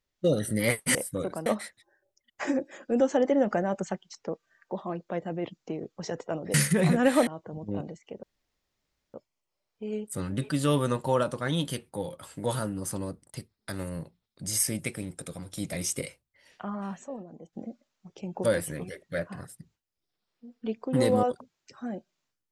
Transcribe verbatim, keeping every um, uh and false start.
そうですね。で、そうかな。そうですね。運動されてるのかなとさっきちょっとご飯をいっぱい食べるっていうおっしゃってたので、あ、なるほどなと思っもう、たんですけど。えー、その陸上部のコーラとかに結構ご飯のそのて、あの、自炊テクニックとかも聞いたりして、ああ、そうなんですね。健康そうですね。的という。結構やってはい。ますね。陸上で、もは、はい。